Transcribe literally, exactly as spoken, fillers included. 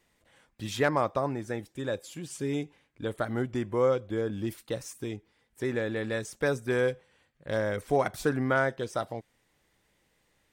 Puis j'aime entendre les invités là-dessus, c'est le fameux débat de l'efficacité. Tu sais, le, le, l'espèce de... Euh, faut absolument que ça fonctionne.